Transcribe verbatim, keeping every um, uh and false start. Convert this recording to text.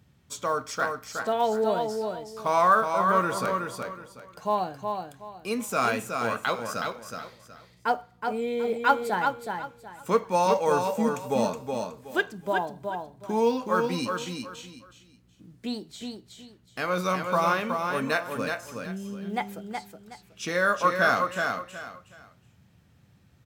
Star Trek. Star Wars. Star Wars. Car, Car or motorcycle? Or motorcycle? Car. Car. Inside, Inside or outside? Or outside. Out, out, uh, outside. Outside. Football, Football or football? Football. Football. Football. Pool, Pool or beach? Or beach. Beach. Beach. Amazon, Amazon Prime, Prime or Netflix? Or Netflix. Netflix. Netflix. Chair, Chair or couch? Or couch.